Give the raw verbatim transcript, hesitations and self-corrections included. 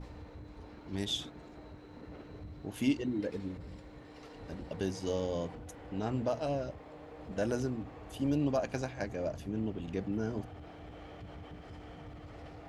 ماشي. وفي ال ال ال- بالظبط نان بقى. ده لازم في منه بقى كذا حاجة بقى، في منه بالجبنة